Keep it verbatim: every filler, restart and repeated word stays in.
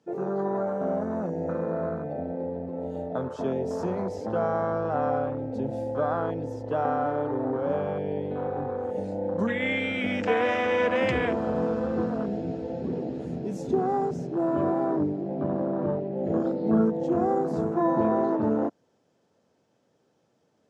I'm chasing starlight to find a star away. Breathe it in. It's just now. We're just falling.